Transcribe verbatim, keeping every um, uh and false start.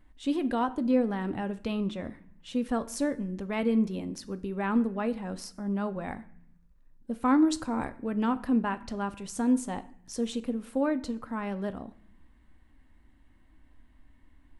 She had got the deer lamb out of danger. She felt certain the Red Indians would be round the White House or nowhere. The farmer's cart would not come back till after sunset, so she could afford to cry a little.